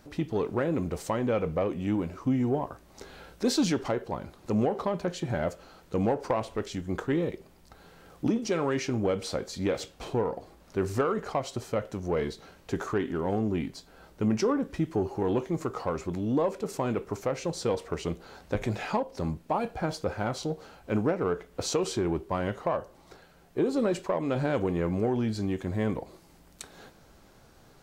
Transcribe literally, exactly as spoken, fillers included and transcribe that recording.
people at random to find out about you and who you are. This is your pipeline. The more contacts you have, the more prospects you can create. Lead generation websites, yes, plural. They're very cost-effective ways to create your own leads. The majority of people who are looking for cars would love to find a professional salesperson that can help them bypass the hassle and rhetoric associated with buying a car. It is a nice problem to have when you have more leads than you can handle.